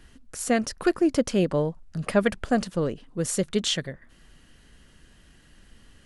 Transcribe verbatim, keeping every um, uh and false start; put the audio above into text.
Sent quickly to table and covered plentifully with sifted sugar.